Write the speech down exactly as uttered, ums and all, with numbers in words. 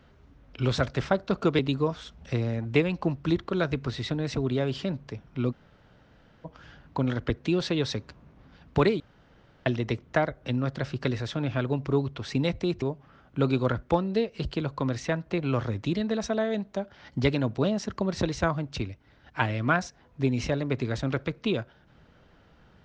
Los artefactos cosméticos eh, deben cumplir con las disposiciones de seguridad vigentes, lo, con el respectivo sello S E C. Por ello, al detectar en nuestras fiscalizaciones algún producto sin este dispositivo, lo que corresponde es que los comerciantes los retiren de la sala de venta, ya que no pueden ser comercializados en Chile, además de iniciar la investigación respectiva,